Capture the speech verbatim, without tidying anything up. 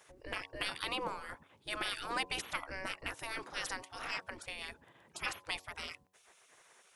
Not now anymore. You may only be certain that nothing unpleasant will happen to you. Trust me for that.